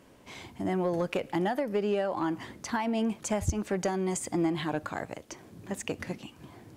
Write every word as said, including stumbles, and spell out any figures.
And then we'll look at another video on timing, testing for doneness, and then how to carve it. Let's get cooking.